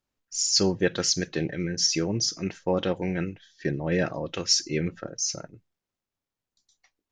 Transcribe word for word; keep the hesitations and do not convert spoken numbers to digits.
So wird es mit den Emissionsanforderungen für neue Autos ebenfalls sein.